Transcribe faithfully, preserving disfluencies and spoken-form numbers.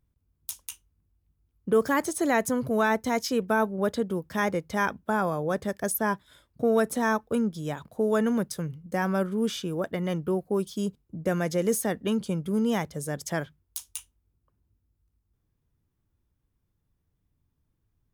Doka ta talatin kuwa ta ce babu wata doka da ta ba wa wata ƙasa ko wata ƙungiya ko wani mutum damar rushe waɗannan dokoki da Majalisar Ɗinkin Duniya ta zartar.